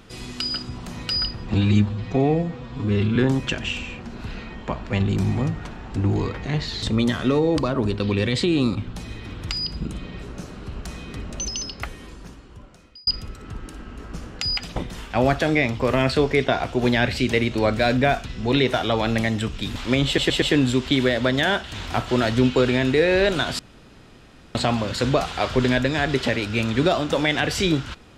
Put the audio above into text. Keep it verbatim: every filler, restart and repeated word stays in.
Lipo balance charge empat koma lima dua S. Minyak low baru kita boleh racing. Awak macam geng, korang rasa okey tak aku punya R C tadi tu? Agak-agak boleh tak lawan dengan Zuki? Mention Zuki banyak-banyak. Aku nak jumpa dengan dia, nak sama. Sebab aku dengar-dengar dia cari geng juga untuk main R C.